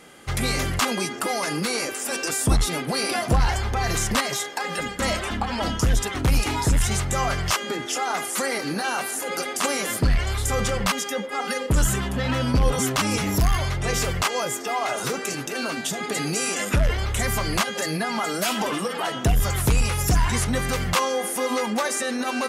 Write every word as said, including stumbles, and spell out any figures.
Then we going in, flip the switch and win. Wide body snatch out the back, I'm on Christian beans. If she start tripping, try a friend, nah, fuck a twin. Told your bitch to pop that pussy, plenty motor spins. Place your boy start looking, then I'm jumping in. Came from nothing, now my Lambo look like Dolphin fins. You sniff the bowl full of rice and I'ma